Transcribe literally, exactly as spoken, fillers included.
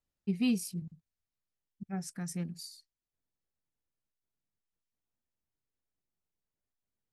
Difícil. Rascacielos.